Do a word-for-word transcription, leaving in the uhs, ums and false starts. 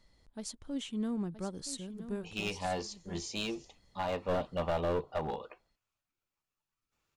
I suppose you know my brother, sir, the Burke. He has received Ivor Novello Award.